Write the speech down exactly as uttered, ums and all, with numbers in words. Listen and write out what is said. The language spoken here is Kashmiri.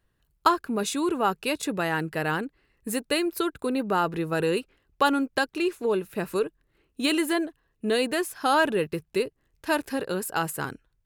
اکھ مشہوٗر واقعہٕ چھُ بیان کران زِ تٔمۍ ژوٚٹ کُنہِ بٲبرِ ورٲے پنُن تکلیف وول پھیپُھر ییٚلہِ زن نٲوِدس ہار رٔٹِتھ تہِ تھرتھر ٲس آسان۔